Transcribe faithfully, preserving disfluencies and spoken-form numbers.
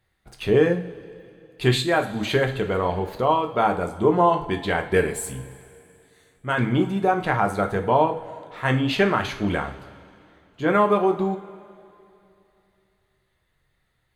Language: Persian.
که کشتی از بوشهر که به راه افتاد بعد از دو ماه به جده رسید. من می دیدم که حضرت باب همیشه مشغولند. جناب قدو